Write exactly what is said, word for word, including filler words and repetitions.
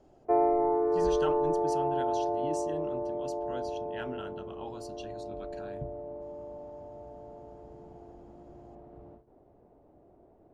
Diese stammten insbesondere aus Schlesien und dem ostpreußischen Ermland, aber auch aus der Tschechoslowakei.